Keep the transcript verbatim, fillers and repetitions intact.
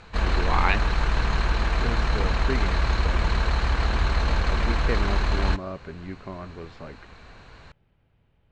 Why? Just the pregame stuff. Like we came out to warm up, and UConn was like